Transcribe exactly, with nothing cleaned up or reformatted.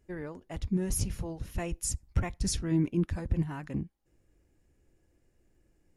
material at Merciful Fate's practice room in Copenhagen.